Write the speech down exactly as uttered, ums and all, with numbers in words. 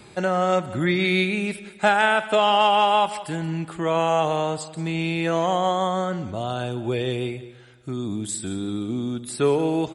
and of grief hath often crossed me on my way, who soothed so